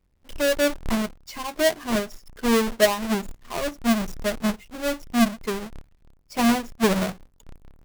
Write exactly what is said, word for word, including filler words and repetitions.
located at Chabot House School, where his house minister introduced him to Charles Wheeler.